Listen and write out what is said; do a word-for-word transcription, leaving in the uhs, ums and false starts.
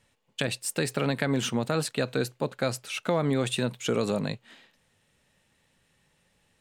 Cześć, z tej strony Kamil Szumotalski, a to jest podcast Szkoła Miłości Nadprzyrodzonej.